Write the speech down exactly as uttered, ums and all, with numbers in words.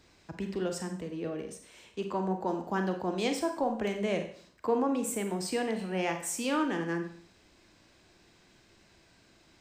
capítulos anteriores. Y como com- cuando comienzo a comprender cómo mis emociones reaccionan